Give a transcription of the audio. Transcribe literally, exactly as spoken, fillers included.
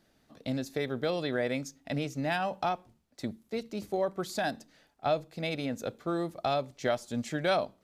in his favorability ratings, and he's now up to fifty-four percent of Canadians approve of Justin Trudeau.